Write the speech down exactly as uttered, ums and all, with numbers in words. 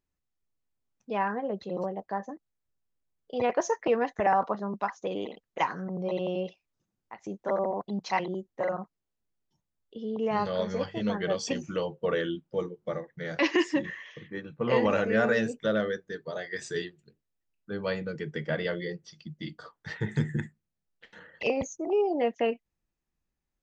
Ya me lo llevo a la casa. Y la cosa es que yo me esperaba pues un pastel grande, así todo hinchadito. Y la No, me cosa es que imagino que cuando no se infló por el polvo para hornear. Sí, porque el polvo para hornear es sí, claramente para que se infle. Me imagino que te quedaría bien chiquitico. es sí, en efecto.